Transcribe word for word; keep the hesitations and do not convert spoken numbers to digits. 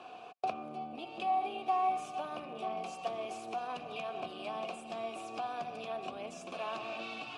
Mi querida España, esta España mía, esta España nuestra.